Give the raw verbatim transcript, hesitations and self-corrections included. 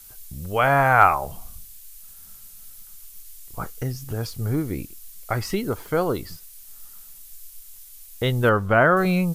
Wow. What is this movie? I see the Phillies in their varying